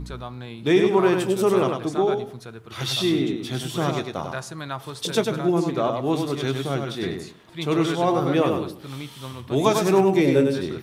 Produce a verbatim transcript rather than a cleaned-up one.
내일 모레 총선을 앞두고 다시 재수사하겠다. 진짜 궁금합니다. 무엇으로 재수사할지. 저를 소환하면 뭐가 새로운 게 있는지